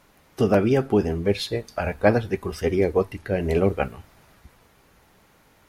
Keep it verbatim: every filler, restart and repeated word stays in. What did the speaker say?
Todavía pueden verse arcadas de crucería gótica en el órgano.